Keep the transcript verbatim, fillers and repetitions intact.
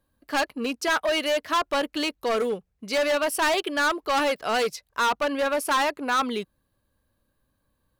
लेखक नीचाँ ओहि रेखा पर क्लिक करू जे व्यावसायिक नाम कहैत अछि आ अपन व्यवसायक नाम लिखू।